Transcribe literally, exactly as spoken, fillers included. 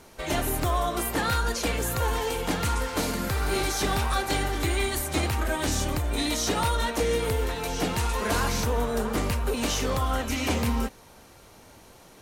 Я снова стала чистой. Еще один виски прошу, еще один прошу, еще один.